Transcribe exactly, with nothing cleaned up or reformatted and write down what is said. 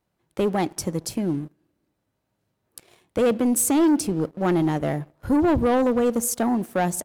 They went to the tomb. They had been saying to one another, "Who will roll away the stone for us